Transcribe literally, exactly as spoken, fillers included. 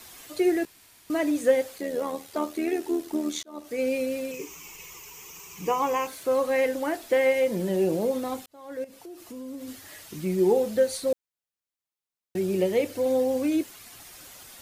Entends-tu le ma Lisette, entends-tu le coucou chanter? Dans la forêt lointaine, on entend le coucou. Du haut de son, il répond oui.